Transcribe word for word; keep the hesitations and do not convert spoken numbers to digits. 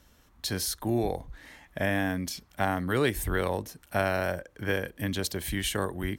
to school. And I'm really thrilled uh, that in just a few short weeks,